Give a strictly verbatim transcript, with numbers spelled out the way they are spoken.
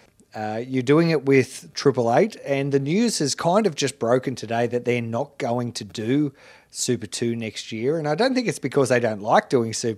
Uh, you're doing it with Triple Eight, and the news has kind of just broken today that they're not going to do Super two next year. And I don't think it's because they don't like doing Super